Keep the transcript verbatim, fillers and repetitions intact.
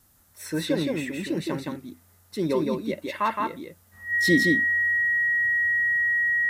雌性与雄性相比，竟有一点差别，即